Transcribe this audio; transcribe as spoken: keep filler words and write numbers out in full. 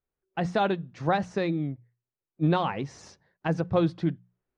I started dressing nice as opposed to